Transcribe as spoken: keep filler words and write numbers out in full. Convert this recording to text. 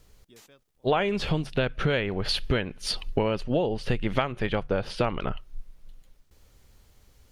Lions hunt their prey with sprints, whereas wolves take advantage of their stamina.